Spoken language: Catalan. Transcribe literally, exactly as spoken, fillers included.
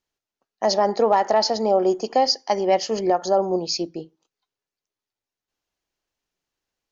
Es van trobar traces neolítiques a diversos llocs del municipi.